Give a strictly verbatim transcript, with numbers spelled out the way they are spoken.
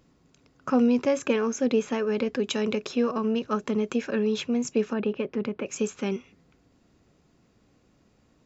commuters can also decide whether to join the queue or make alternative arrangements before they get to the taxi stand